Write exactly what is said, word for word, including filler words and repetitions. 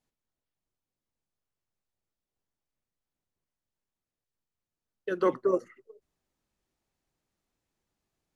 Ya doktor.